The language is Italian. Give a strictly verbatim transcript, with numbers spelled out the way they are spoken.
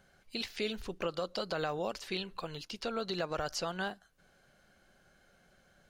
Il film fu prodotto dalla World Film con il titolo di lavorazione